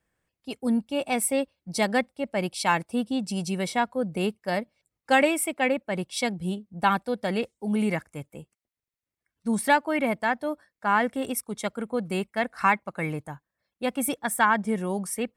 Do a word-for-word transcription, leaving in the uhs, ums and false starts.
कि उनके ऐसे जगत के परीक्षार्थी की जीजीविषा को देखकर कड़े से कड़े परीक्षक भी दांतों तले उंगली रख देते। दूसरा कोई रहता तो काल के इस कुचक्र को देखकर खाट पकड़ लेता या किसी असाध्य रोग से